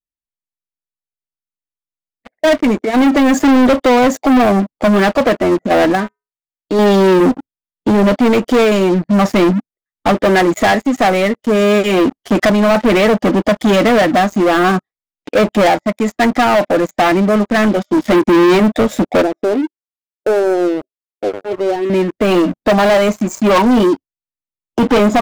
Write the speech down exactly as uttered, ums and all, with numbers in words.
Definitivamente en este mundo todo es como, como una competencia, ¿verdad? Y, y uno tiene que, no sé, autoanalizarse y saber qué, qué camino va a querer o qué ruta quiere, ¿verdad? Si va a eh, quedarse aquí estancado por estar involucrando sus sentimientos, su corazón, o, o realmente toma la decisión y, y piensa